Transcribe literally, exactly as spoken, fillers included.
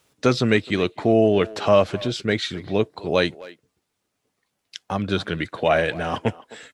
doesn't make you look cool or tough. It just makes you look like I'm just gonna be quiet now